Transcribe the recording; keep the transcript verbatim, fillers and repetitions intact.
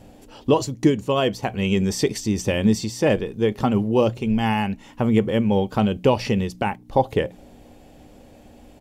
Lots of good vibes happening in the sixties there, and as you said, the kind of working man having a bit more kind of dosh in his back pocket.